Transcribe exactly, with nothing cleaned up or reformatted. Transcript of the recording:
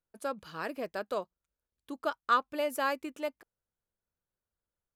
कामाचो भार घेता तो, तुका आपलें जाय तितलें